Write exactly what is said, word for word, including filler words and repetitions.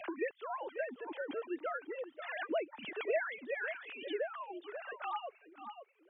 It's all this in terms of the darkness. Like, very, very, you know.